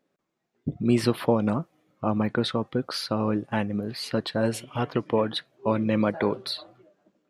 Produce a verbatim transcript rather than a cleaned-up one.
Mesofauna are microscopic soil animals such as arthropods or nematodes.